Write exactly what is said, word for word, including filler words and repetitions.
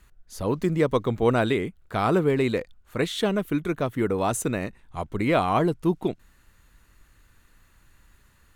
South India பக்கம் போனாலே கால வேளையில ஃப்ரெஷ்ஷான ஃபில்டர் காஃபியோட வாசனை அப்படியே ஆள தூக்கும்.